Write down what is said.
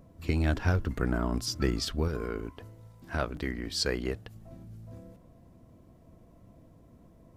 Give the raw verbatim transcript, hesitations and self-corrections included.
Looking at how to pronounce this word, how do you say it?